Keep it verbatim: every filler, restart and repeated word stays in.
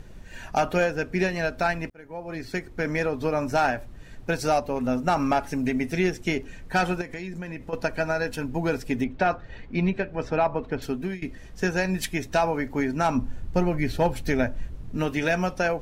А тоа е запирање на тајни преговори со екс-премиерот Зоран Заев. Председателот на ЗНАМ Максим Димитриевски кажа дека измени по така наречен бугарски диктат и никаква соработка со ДУИ се заеднички ставови кои ЗНАМ прво ги соопштиле, но дилемата е